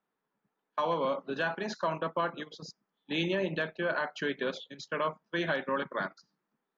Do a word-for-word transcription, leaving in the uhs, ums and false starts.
However, the Japanese counterpart uses linear inductive actuators instead of three hydraulic rams.